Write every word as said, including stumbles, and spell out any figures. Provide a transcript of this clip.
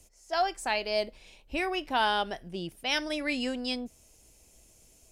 So excited. Here we come, the family reunion.